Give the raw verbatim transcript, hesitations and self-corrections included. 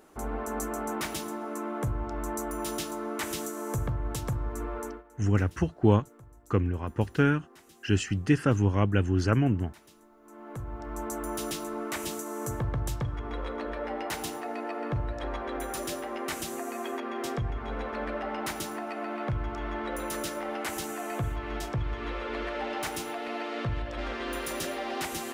Voilà pourquoi, comme le rapporteur, je suis défavorable à vos amendements.